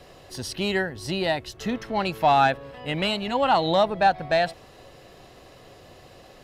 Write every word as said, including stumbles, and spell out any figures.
It's a Skeeter Z X two twenty-five, and man, you know what I love about the Bass